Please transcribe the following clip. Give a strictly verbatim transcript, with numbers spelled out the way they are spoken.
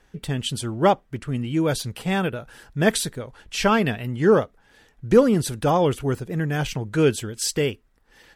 Tensions erupt between the U S and Canada, Mexico, China, and Europe. Billions of dollars worth of international goods are at stake.